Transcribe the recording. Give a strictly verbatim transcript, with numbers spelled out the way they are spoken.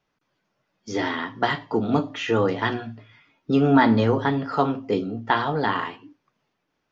Dạ bác cũng mất rồi anh, nhưng mà nếu anh không tỉnh táo lại